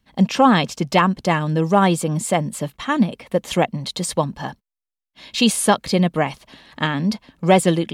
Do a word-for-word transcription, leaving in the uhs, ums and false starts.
and tried to damp down the rising sense of panic that threatened to swamp her. She sucked in a breath and, resolutely